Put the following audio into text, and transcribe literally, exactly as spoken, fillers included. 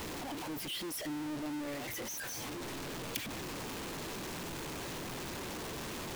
Confucius and no longer exists.